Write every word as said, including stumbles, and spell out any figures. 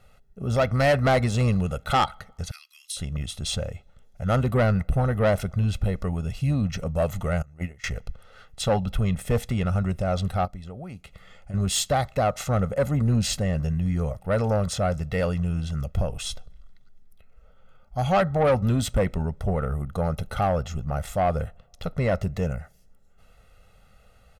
It was like Mad Magazine with a cock, as Al Goldstein used to say, an underground pornographic newspaper with a huge above-ground readership. It sold between fifty and one hundred thousand copies a week and was stacked out front of every newsstand in New York, right alongside the Daily News and the Post. A hard-boiled newspaper reporter who'd gone to college with my father took me out to dinner.